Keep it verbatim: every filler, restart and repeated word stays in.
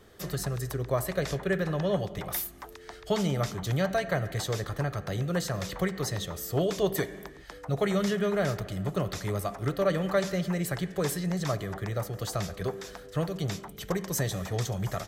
としての実力は世界トップレベルのものを持っています。本人曰くジュニア大会の決勝で勝てなかったインドネシアのヒポリット選手は相当強い。残りよんじゅうびょうぐらいの時に僕の得意技ウルトラよんかい転ひねり先っぽ S 字ねじ曲げを繰り出そうとしたんだけど、その時にヒポリット選手の表情を見たら